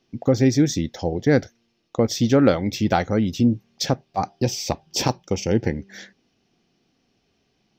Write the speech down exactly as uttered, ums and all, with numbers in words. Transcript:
個四小時圖，即係個試咗兩次，大概二千七百一十七個水平。